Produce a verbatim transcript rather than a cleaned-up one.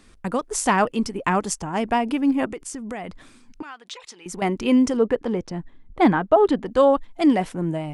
I got the sow into the outer sty by giving her bits of bread, while the Chatterleys went in to look at the litter. Then I bolted the door and left them there.